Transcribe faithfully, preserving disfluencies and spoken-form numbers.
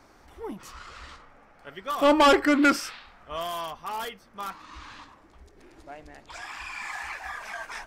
Point. Have you got? Oh my goodness! Oh, hide, Matt. Bye, Matt.